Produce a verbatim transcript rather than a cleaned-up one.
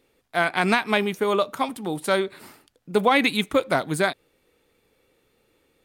Uh, and that made me feel a lot comfortable. So the way that you've put that was that